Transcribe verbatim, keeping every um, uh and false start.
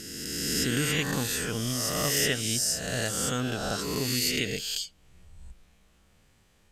C'est le fréquence sur mise en service à la fin de Parcourus Québec.